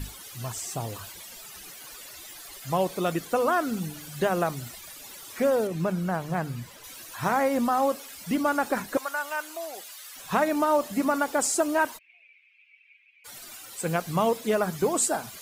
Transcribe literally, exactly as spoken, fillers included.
masalah. Maut telah ditelan dalam kemenangan. Hai maut, di manakah kemenanganmu? Hai maut, di manakah sengat? Sengat maut ialah dosa.